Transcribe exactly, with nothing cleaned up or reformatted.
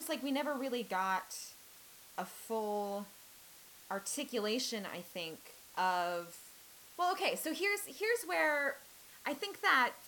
like we never really got a full articulation, I think, of, well, okay, so here's here's where I think that